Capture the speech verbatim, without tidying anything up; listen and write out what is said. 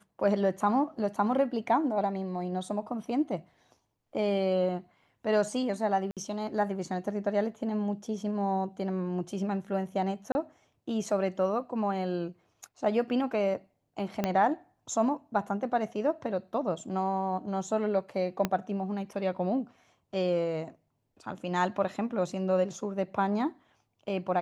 Pues lo estamos, lo estamos replicando ahora mismo y no somos conscientes. Eh, pero sí, o sea, las divisiones, las divisiones territoriales tienen muchísimo, tienen muchísima influencia en esto y sobre todo como el... O sea, yo opino que en general somos bastante parecidos, pero todos, no, no solo los que compartimos una historia común. Eh, o sea, al final, por ejemplo, siendo del sur de España, eh, por